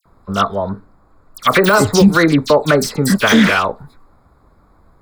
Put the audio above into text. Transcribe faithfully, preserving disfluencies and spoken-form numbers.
on that one. I think that's what really makes him stand out.